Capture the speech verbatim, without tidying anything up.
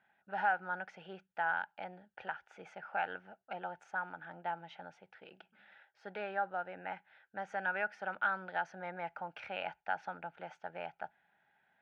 behöver man också hitta en plats i sig själv eller ett sammanhang där man känner sig trygg. Så det jobbar vi med. Men sen har vi också de andra som är mer konkreta, som de flesta vet, att